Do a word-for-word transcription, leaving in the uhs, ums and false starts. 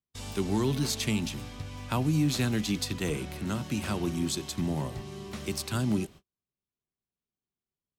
The world is changing. How we use energy today cannot be how we'll use it tomorrow. It's time we